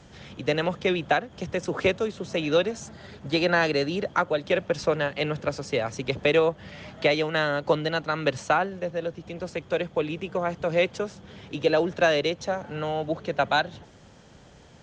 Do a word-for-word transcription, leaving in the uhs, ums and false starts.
Y tenemos que evitar que este sujeto y sus seguidores lleguen a agredir a cualquier persona en nuestra sociedad. Así que espero que haya una condena transversal desde los distintos sectores políticos a estos hechos y que la ultraderecha no busque tapar